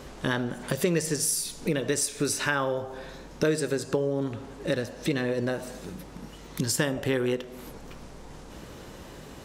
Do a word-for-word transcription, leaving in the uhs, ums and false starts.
And I think this is, you know, this was how those of us born at a, you know, in the, in the same period